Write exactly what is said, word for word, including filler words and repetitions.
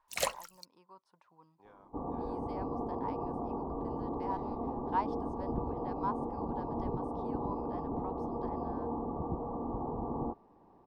mit eigenem Ego zu tun. Wie sehr muss dein eigenes Ego gepinselt werden? Reicht es, wenn du in der Maske oder mit der Maskierung deine Props und deine